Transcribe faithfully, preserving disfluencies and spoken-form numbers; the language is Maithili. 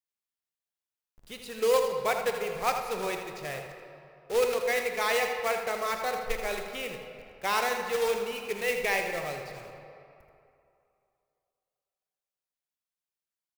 किछु लोक बड्ड विभत्स होइत छथि। ओ लोकनि गायक पर टमाटर फेंकलखिन कारण जे ओ नीक नहि गाबि रहल छल।